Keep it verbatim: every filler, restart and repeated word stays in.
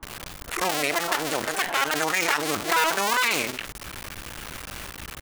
พรุ่งนี้เป็นวันหยุดราชการมาดูได้อย่างหยุดยาวด้วย